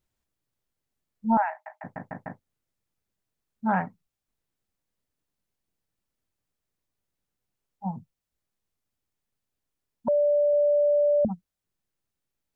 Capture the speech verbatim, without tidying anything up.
はい、はい、うん。